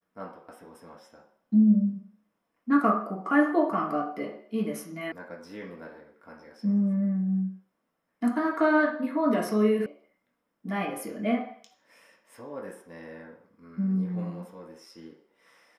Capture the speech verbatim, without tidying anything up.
なんとか過ごせました。うん。なんかこう開放感があっていいですね。なんか自由になれる感じがしうます。ん。なかなか日本ではそういうないですよね。そうですね。ううん、日本もん。そうですし、